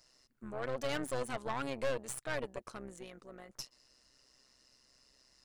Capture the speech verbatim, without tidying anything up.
Mortal damsels have long ago discarded the clumsy implement.